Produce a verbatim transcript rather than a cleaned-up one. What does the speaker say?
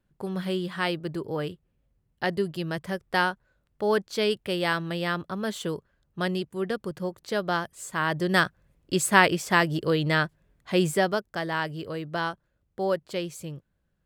ꯀꯨꯝꯍꯩ ꯍꯥꯏꯕꯗꯨ ꯑꯣꯏ, ꯑꯗꯨꯒꯤ ꯃꯊꯛꯇ ꯄꯣꯠ ꯆꯩ ꯀꯌꯥ ꯃꯌꯥꯝ ꯑꯃꯁꯨ ꯃꯅꯤꯄꯨꯔꯗ ꯄꯨꯊꯣꯛꯆꯕ ꯁꯥꯗꯨꯅ ꯏꯁꯥ ꯏꯁꯥꯒꯤ ꯑꯣꯏꯅ ꯍꯩꯖꯕ ꯀꯂꯥꯒꯤ ꯑꯣꯏꯕ ꯄꯣꯠ ꯆꯩꯁꯤꯡ